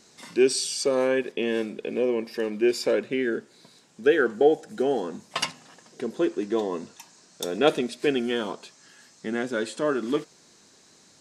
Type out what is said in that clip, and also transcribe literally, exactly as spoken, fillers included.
this side and another one from this side here, they are both gone, completely gone. Uh, nothing spinning out. And as I started looking,